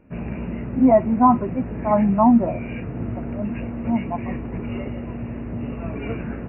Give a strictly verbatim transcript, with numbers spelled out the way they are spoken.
Il y a des gens à côté qui parlent une langue.